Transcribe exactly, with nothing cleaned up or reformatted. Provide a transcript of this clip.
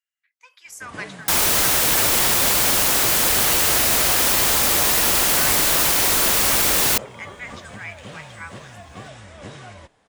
Thank you so much for adventure writing by Travelers.